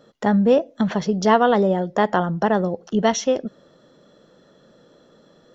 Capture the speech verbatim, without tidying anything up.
També emfasitzava la lleialtat a l'emperador i va ser